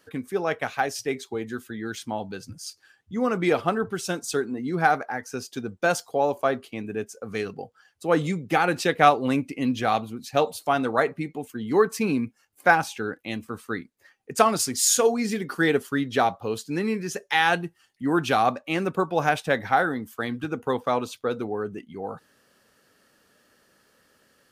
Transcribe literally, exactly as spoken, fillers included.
can feel like a high-stakes wager for your small business. You want to be one hundred percent certain that you have access to the best qualified candidates available. That's why you got to check out LinkedIn Jobs, which helps find the right people for your team faster and for free. It's honestly so easy to create a free job post, and then you just add your job and the purple hashtag hiring frame to the profile to spread the word that you're